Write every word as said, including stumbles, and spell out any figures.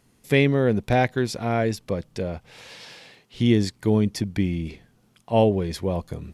Famer in the Packers' eyes, but uh, he is going to be always welcome